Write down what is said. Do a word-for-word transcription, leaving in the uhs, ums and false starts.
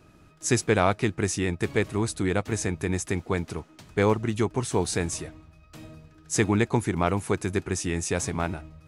Se esperaba que el presidente Petro estuviera presente en este encuentro, peor brilló por su ausencia. Según le confirmaron fuentes de presidencia a Semana,